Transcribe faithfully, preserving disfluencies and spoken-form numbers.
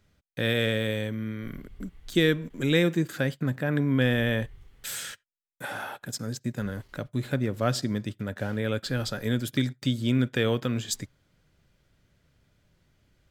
Ε, και λέει ότι θα έχει να κάνει με... Κάτσε να δεις τι ήτανε. Κάπου είχα διαβάσει με τι είχε να κάνει, αλλά ξέχασα. Είναι το στυλ τι γίνεται όταν ουσιαστικά